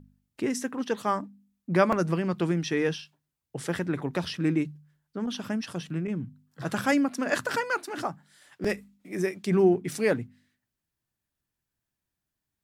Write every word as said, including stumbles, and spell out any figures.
כי ההסתכלות שלך, גם על הדברים הטובים שיש, הופכת לכל כך שלילית, זה אומר שהחיים שלך שליליים. אתה חי עם עצמך, איך אתה חי עם עצמך? וזה כאילו הפריע לי.